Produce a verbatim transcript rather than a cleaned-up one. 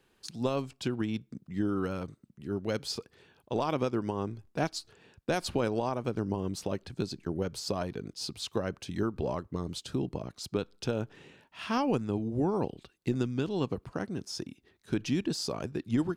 love to read your uh, your website. A lot of other mom, that's that's why a lot of other moms like to visit your website and subscribe to your blog, Mom's Toolbox. But uh, how in the world, in the middle of a pregnancy, could you decide that you were